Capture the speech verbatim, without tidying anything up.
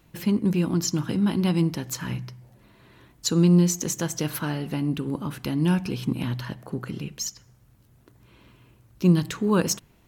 befinden wir uns noch immer in der Winterzeit. Zumindest ist das der Fall, wenn du auf der nördlichen Erdhalbkugel lebst. Die Natur ist